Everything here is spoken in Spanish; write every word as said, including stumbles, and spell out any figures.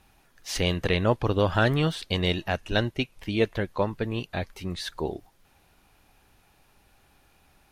Se entrenó por dos años en el Atlantic Theatre Company Acting School.